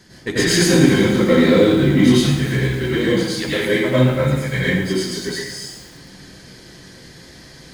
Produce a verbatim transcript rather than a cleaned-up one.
Existen diferentes variedades de virus en diferentes regiones y afectan a diferentes especies.